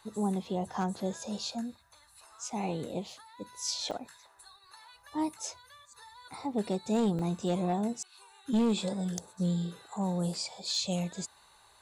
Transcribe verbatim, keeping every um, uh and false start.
one of your conversation. Sorry if it's short. But have a good day, my dear Rose. Usually we always share the